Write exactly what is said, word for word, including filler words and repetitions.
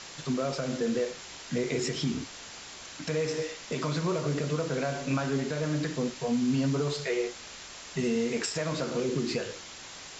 acostumbrados a entender eh, ese giro. Tres, el Consejo de la Judicatura Federal, mayoritariamente con, con miembros eh, eh, externos al Poder Judicial.